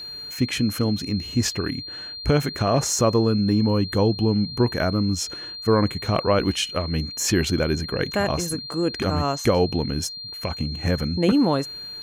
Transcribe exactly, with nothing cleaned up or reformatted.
fiction films in history. Perfect cast: Sutherland, Nimoy, Goldblum, Brooke Adams, Veronica Cartwright, which, I mean, seriously, that is a great that cast. That is a good I cast. Mean, Goldblum is fucking heaven. Nimoy's